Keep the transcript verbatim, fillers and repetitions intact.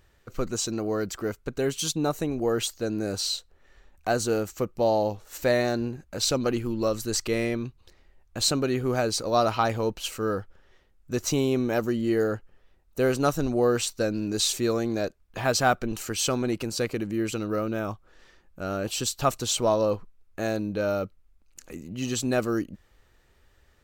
put this into words, Griff, but there's just nothing worse than this as a football fan, as somebody who loves this game, as somebody who has a lot of high hopes for the team every year. There is nothing worse than this feeling that has happened for so many consecutive years in a row now. Uh, it's just tough to swallow, and uh, you just never...